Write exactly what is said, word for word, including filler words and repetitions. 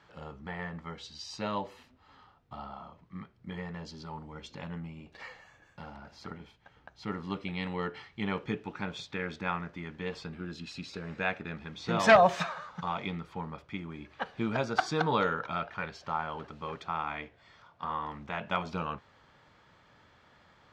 of man versus self, uh, man as his own worst enemy, uh, sort of sort of looking inward. You know, Pitbull kind of stares down at the abyss, and who does he see staring back at him? Himself. Himself. uh, in the form of Pee-wee, who has a similar uh, kind of style with the bow tie. Um, that, that was done on